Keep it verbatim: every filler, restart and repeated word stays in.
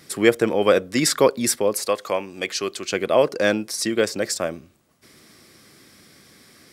So we have them over at the score esports dot com. Make sure to check it out and see you guys next time.